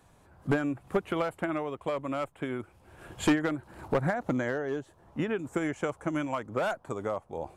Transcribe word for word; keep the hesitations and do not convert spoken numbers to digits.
Then put your left hand over the club enough to, so you're going to, what happened there is you didn't feel yourself come in like that to the golf ball.